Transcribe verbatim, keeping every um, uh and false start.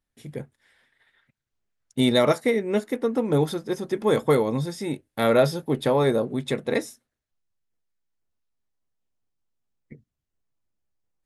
Lógica. Y la verdad es que no es que tanto me gusta este tipo de juegos. No sé si habrás escuchado de The Witcher tres.